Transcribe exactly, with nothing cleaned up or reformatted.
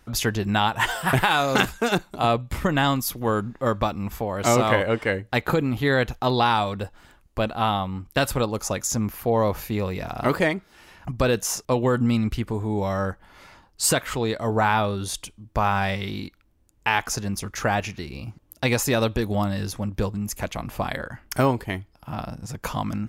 Webster did not have a pronounce word or button for. So okay, okay. I couldn't hear it aloud, but um, that's what it looks like, symphorophilia. Okay. But it's a word meaning people who are sexually aroused by accidents or tragedy. I guess the other big one is when buildings catch on fire. Oh, okay. Uh, is a common